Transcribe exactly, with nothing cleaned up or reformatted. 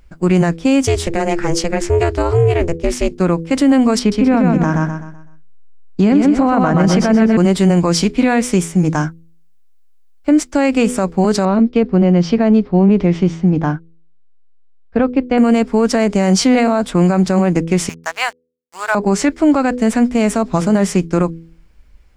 우리나 케이지 주변에 간식을 숨겨도 흥미를 느낄 수 있도록 해주는 것이 필요합니다. 이 햄스터와 많은 시간을 보내주는 것이 필요할 수 있습니다. 햄스터에게 있어 보호자와 함께 보내는 시간이 도움이 될 수 있습니다. 그렇기 때문에 보호자에 대한 신뢰와 좋은 감정을 느낄 수 있다면 우울하고 슬픔과 같은 상태에서 벗어날 수 있도록